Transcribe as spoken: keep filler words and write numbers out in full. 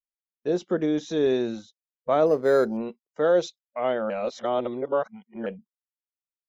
This produces biliverdin, ferrous iron,